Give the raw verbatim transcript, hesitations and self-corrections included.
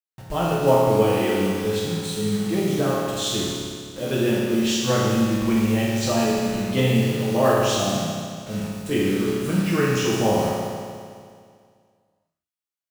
Pilate walked away a little distance and gazed out to sea, evidently struggling between the anxiety to gain a large sum and fear of venturing so far.